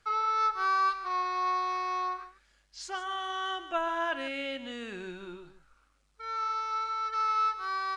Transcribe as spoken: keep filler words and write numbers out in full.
Somebody new